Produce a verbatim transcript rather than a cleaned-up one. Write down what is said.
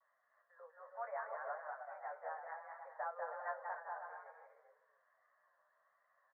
Los coreanos también habían estado en la casa de